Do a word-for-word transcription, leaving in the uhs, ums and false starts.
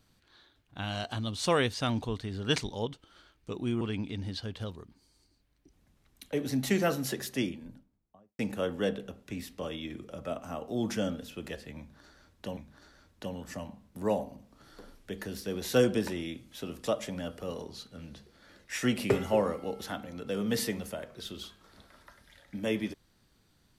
Uh, and I'm sorry if sound quality is a little odd, but we were recording in his hotel room. It was in two thousand sixteen. I think I read a piece by you about how all journalists were getting Don, Donald Trump wrong because they were so busy sort of clutching their pearls and shrieking in horror at what was happening that they were missing the fact this was maybe the